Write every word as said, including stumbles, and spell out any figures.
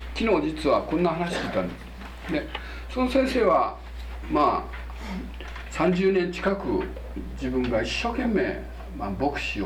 昨日実はこんな話聞いたんです。でその先生はまあさんじゅうねん近く自分が一生懸命、まあ、牧師を